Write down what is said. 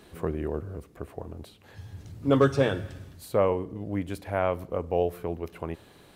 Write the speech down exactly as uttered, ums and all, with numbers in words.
for the order of performance. Number ten. So we just have a bowl filled with twenty